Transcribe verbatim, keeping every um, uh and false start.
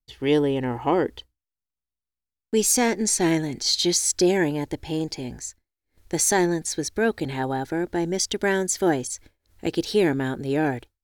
It's really in her heart. We sat in silence, just staring at the paintings. The silence was broken, however, by Mister Brown's voice. I could hear him out in the yard.